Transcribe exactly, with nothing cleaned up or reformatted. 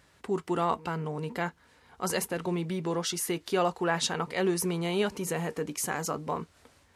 Purpura pannonica. Az esztergomi bíborosi szék kialakulásának előzményei a tizenhetedik században.